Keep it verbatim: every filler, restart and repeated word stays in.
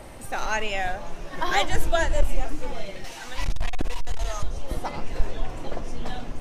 It's the audio. Oh. I just bought this yesterday. I'm gonna try it with a little sock.